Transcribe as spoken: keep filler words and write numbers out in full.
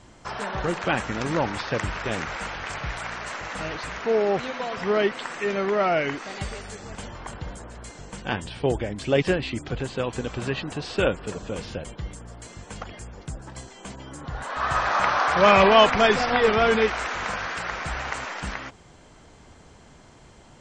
Broke back in a long seventh game. And it's fourth break in a row. And four games later, she put herself in a position to serve for the first set. Well, well played, Schiavone.